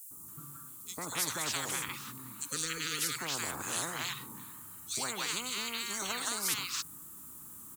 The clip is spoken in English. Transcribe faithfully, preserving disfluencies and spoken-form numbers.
And now you understand that, huh? Wait, you heard me.